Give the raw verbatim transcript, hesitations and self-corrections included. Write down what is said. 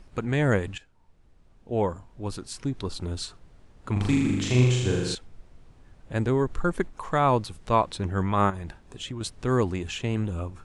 But marriage, or was it sleeplessness, completely changed this, and there were perfect crowds of thoughts in her mind that she was thoroughly ashamed of.